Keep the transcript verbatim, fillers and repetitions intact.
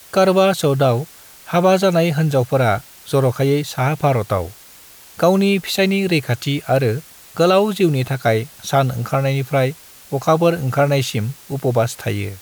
करवा चौथआव, हाबा जानाय होनजावफोरा, जरखायै साहा भारतआव, गावनि फिसायनि रैखाथि आरो गोलाव जिउनि थाखाय सान ओंखारनायनिफ्राय अखाफोर ओंखारनायसिम उपवास थायो।